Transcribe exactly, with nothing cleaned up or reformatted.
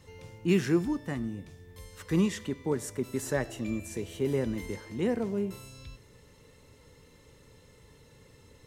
И живут они в книжке польской писательницы Хелены Бехлеровой